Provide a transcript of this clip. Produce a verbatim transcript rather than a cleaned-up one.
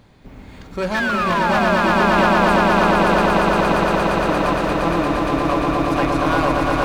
คือถ้ามึงมองว่ามันเป็นทุกอย่างคุณลองคิดว่ามึงเราใส่ข้าว